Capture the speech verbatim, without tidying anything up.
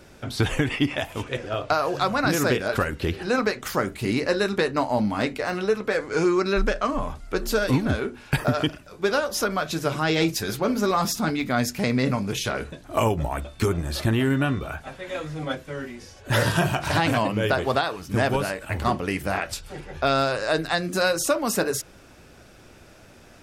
Absolutely, yeah. We are. Uh, and when I say that, croaky. a little bit croaky, a little bit not on mic, and a little bit who and a little bit are. But, uh, you know, uh, without so much as a hiatus, when was the last time you guys came in on the show? Oh, my goodness. Can you remember? I think I was in my thirties. Hang on. that, well, that was it never... Was, that, I can't believe that. Uh, and and uh, someone said it's...